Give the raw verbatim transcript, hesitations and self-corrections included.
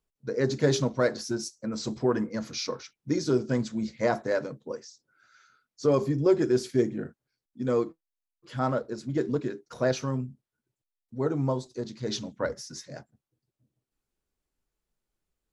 the educational practices, and the supporting infrastructure. These are the things we have to have in place. So if you look at this figure, you know, kind of as we get look at classroom, where do most educational practices happen?